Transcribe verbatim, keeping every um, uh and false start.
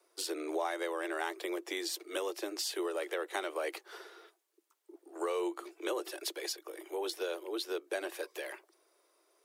and why they were interacting with these militants who were like, they were kind of like rogue militants, basically? What was the, what was the benefit there?